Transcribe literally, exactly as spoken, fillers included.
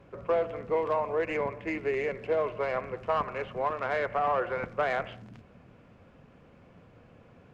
The president goes on radio and T V and tells them, the communists, one and a half hours in advance,